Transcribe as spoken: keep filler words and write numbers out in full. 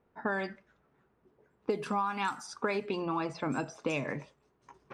heard the drawn-out scraping noise from upstairs.